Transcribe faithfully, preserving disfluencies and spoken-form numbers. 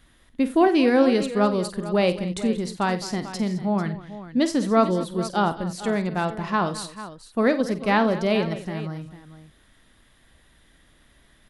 Before the earliest Ruggles could wake and toot his five-cent tin horn, Missus Ruggles was up and stirring about the house, for it was a gala day in the family.